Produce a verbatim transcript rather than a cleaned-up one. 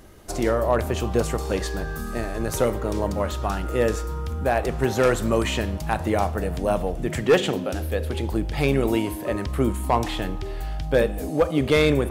Our artificial disc replacement in the cervical and lumbar spine is that it preserves motion at the operative level. The traditional benefits, which include pain relief and improved function, but what you gain with